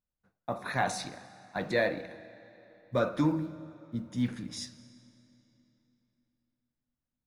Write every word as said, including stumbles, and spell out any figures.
Abjasia, Ayaria, Batumi y Tiflis.